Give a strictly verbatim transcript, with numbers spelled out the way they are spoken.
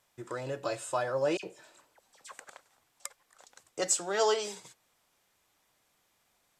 Rebranded by Firelight. It's really